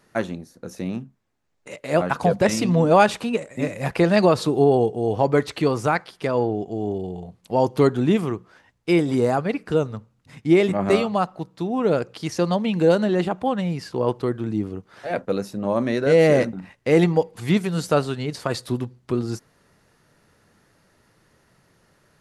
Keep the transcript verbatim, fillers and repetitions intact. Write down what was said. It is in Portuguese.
Imagens, assim. É- é- Acho que é acontece muito. bem. Eu acho que é, é aquele negócio. O, o Robert Kiyosaki, que é o, o, o autor do livro, ele é americano. E ele tem Aham. uma cultura que, se eu não me engano, ele é japonês, o autor do livro. É, pelo esse nome aí deve ser, É, né? ele mo- vive nos Estados Unidos, faz tudo pelos